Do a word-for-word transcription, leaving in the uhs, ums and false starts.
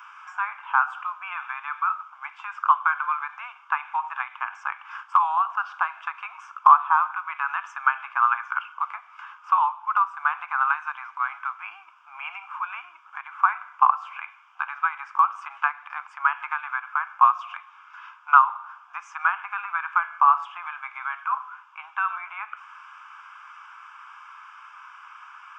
side has to be a variable which is compatible with the type of the right hand side. So all such type checkings are have to be done at semantic analyzer. Okay, so output of semantic analyzer is going to be meaningfully verified parse tree. That is why it is called syntax uh, semantically verified parse tree. Now this semantically verified parse tree will be given to intermediate